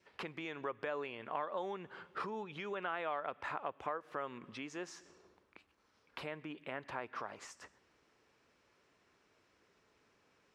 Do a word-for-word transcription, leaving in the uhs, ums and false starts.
can be in rebellion. Our own, who you and I are ap- apart from Jesus, can be anti-Christ.